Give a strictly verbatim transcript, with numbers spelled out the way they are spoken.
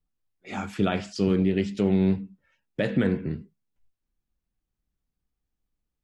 ja, vielleicht so in die Richtung Badminton.